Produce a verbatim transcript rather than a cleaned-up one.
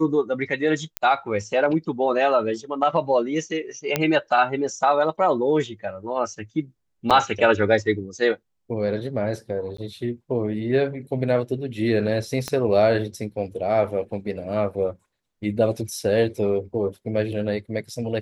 do- da brincadeira de taco, velho. Você era muito bom nela, velho. A gente mandava a bolinha, você, você ia arremetar, arremessava ela pra longe, cara. Nossa, que Pô, massa que era cara. jogar isso aí com você, velho. Pô, era demais, cara. A gente, pô, ia e combinava todo dia, né? Sem celular, a gente se encontrava, combinava e dava tudo certo. Pô, eu fico imaginando aí como é que essa molecada